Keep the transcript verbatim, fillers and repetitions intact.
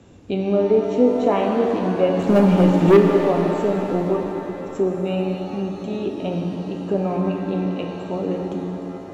In Malaysia, Chinese investment has raised concern over sovereignty and economic inequality.